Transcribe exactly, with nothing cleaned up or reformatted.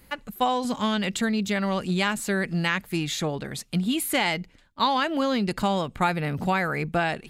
falls on Attorney General Yasser Naqvi's shoulders. And he said, oh, I'm willing to call a private inquiry, but